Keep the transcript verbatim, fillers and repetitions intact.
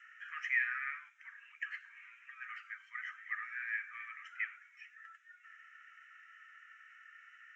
Es considerado por muchos como uno de los mejores jugadores de todos los tiempos.